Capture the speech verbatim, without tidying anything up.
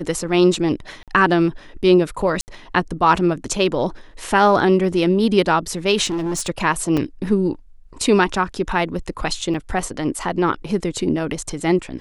this arrangement, Adam, being of course at the bottom of the table, fell under the immediate observation of Mister Casson, who, too much occupied with the question of precedence, had not hitherto noticed his entrance.